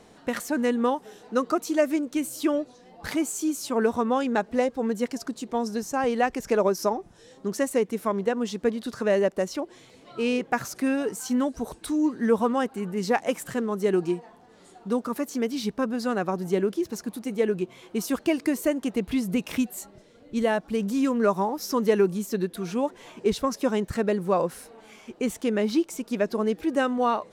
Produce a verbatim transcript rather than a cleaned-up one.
personnellement. Donc quand il avait une question précise sur le roman, il m'appelait pour me dire qu'est-ce que tu penses de ça et là qu'est-ce qu'elle ressent. Donc ça, ça a été formidable. Moi, j'ai pas du tout travaillé l'adaptation et parce que sinon pour tout le roman était déjà extrêmement dialogué. Donc en fait, il m'a dit j'ai pas besoin d'avoir de dialoguiste parce que tout est dialogué. Et sur quelques scènes qui étaient plus décrites, il a appelé Guillaume Laurence, son dialoguiste de toujours, et je pense qu'il y aura une très belle voix off. Et ce qui est magique, c'est qu'il va tourner plus d'un mois